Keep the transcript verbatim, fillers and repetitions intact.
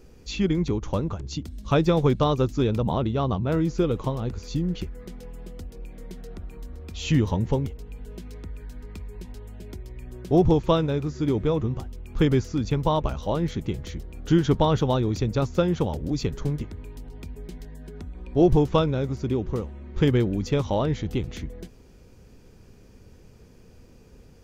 七零九传感器还将会搭载自研的马里亚纳 Mary Silicon X 芯片。续航方面 ，O P P O Find X 六标准版配备四千八百毫安时电池，支持八十瓦有线加三十瓦无线充电。O P P O Find X 六 Pro 配备五千毫安时电池。